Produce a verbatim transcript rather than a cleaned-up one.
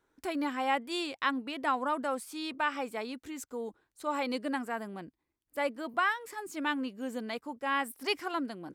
फोथायनो हाया दि आं बे दावराव दावसि बाहायजायै फ्रिजखौ सहायनो गोनां जादोंमोन, जाय गोबां सानसिम आंनि गोजोन्नायखौ गाज्रि खालामदोंमोन!